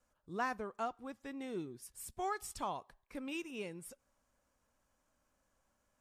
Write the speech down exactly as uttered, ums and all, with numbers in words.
Lather up with the news, sports talk, comedians,